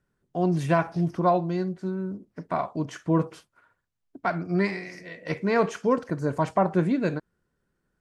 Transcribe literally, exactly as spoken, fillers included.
onde já culturalmente, epá, o desporto, epá, nem- é que nem é o desporto, quer dizer, faz parte da vida, né?